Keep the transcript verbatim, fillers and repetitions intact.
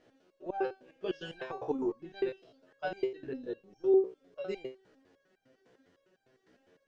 وتوجه نحو حلول. لذلك قضية النزول، قضية